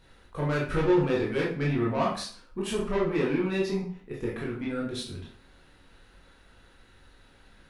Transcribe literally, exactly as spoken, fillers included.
Comrade Prebble made a great many remarks which were probably illuminating if they could have been understood.